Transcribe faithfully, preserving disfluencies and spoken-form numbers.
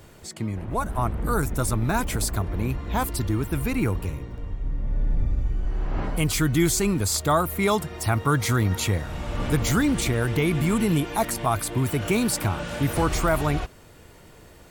community. What on earth does a mattress company have to do with the video game? Introducing the Starfield Temper Dream Chair. The Dream Chair debuted in the Xbox booth at Gamescom before traveling